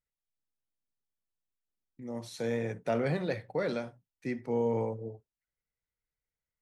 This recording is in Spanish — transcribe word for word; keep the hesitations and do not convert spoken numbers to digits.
No sé, tal vez en la escuela, tipo,